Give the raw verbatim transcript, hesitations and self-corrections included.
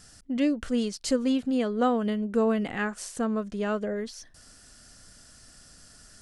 Do please to leave me alone and go and ask some of the others.